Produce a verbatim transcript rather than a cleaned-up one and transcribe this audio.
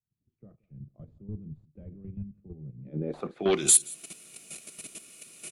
I saw them staggering and falling, and their supporters